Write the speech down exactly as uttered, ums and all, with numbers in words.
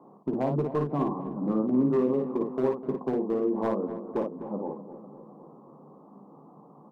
We had to push on, and the remainder of us were forced to pull very hard, sweating heavily.